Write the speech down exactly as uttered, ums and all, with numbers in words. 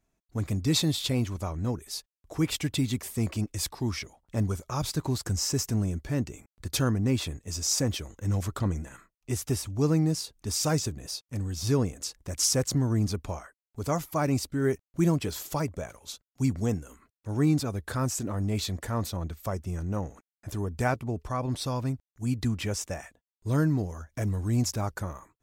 When conditions change without notice, quick strategic thinking is crucial, and with obstacles consistently impending, determination is essential in overcoming them. It's this willingness, decisiveness, and resilience that sets Marines apart. With our fighting spirit, we don't just fight battles, we win them. Marines are the constant our nation counts on to fight the unknown, and through adaptable problem solving, we do just that. Learn more at marines dot com.